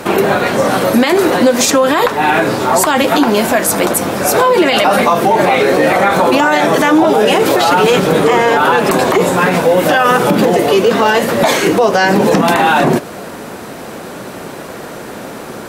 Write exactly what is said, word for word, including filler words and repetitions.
Men når du slår her, så er det ingen følelsesbit, som er veldig, veldig bra. Vi har, det er mange forskjellige eh, produkter fra Kentucky. De har både